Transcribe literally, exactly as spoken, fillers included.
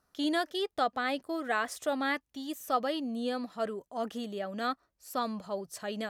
किनकि तपाईँको राष्ट्रमा ती सबै नियमहरू अघि ल्याउन सम्भव छैन।